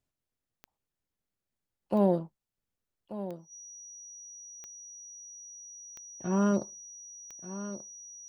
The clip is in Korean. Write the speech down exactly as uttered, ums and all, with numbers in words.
어, 어. 아, 아.